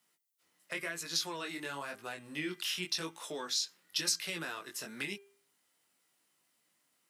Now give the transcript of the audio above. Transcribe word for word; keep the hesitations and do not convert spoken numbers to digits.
Hey guys, I just want to let you know I have my new keto course just came out. It's a mini